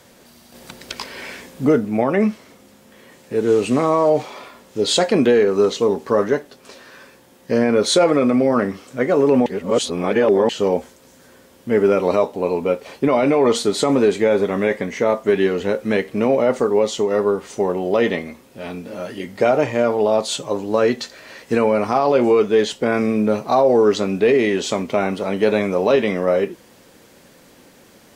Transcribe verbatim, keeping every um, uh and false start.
Good morning. It is now the second day of this little project, and it's seven in the morning. I got a little more than I did, so maybe that'll help a little bit. You know, I noticed that some of these guys that are making shop videos make no effort whatsoever for lighting, and uh, you gotta have lots of light. You know, in Hollywood they spend hours and days sometimes on getting the lighting right.